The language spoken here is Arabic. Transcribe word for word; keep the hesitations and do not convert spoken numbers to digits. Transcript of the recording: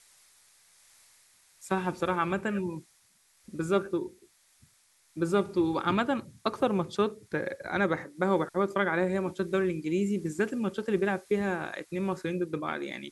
صح بصراحة عامة. بالظبط. بالظبط وعامة أكتر ماتشات أنا بحبها وبحب أتفرج عليها هي ماتشات الدوري الإنجليزي، بالذات الماتشات اللي بيلعب فيها اتنين مصريين ضد بعض يعني.